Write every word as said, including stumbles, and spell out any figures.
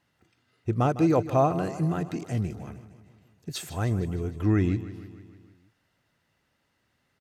It might be your partner, it might be anyone. It's fine when you agree.